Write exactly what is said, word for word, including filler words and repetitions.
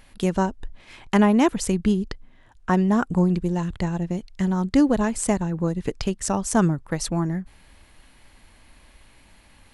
give up, and I never say beat. I'm not going to be laughed out of it, and I'll do what I said I would if it takes all summer, Chris Warner.